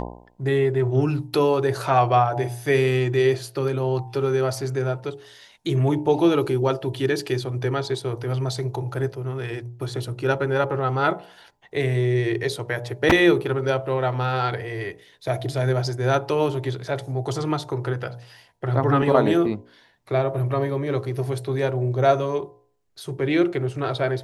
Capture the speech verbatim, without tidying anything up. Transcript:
de, de bulto, de Java, de C, de esto, de lo otro, de bases de datos, y muy poco de lo que igual tú quieres, que son temas, eso, temas más en concreto, ¿no? De, pues eso, quiero aprender a programar, eh, eso, P H P, o quiero aprender a programar, eh, o sea, quiero saber de bases de datos, o quiero, ¿sabes? Como cosas más concretas. Por Tan ejemplo, un amigo puntuales, mío, sí. claro, por ejemplo, un amigo mío lo que hizo fue estudiar un grado superior, que no es una, o sea, en